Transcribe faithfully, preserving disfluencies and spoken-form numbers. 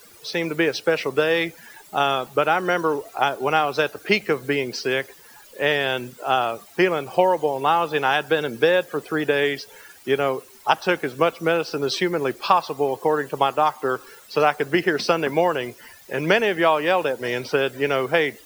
seemed to be a special day. Uh, but I remember I, when I was at the peak of being sick and uh, feeling horrible and lousy, and I had been in bed for three days, you know, I took as much medicine as humanly possible, according to my doctor, so that I could be here Sunday morning. And many of y'all yelled at me and said, you know, hey,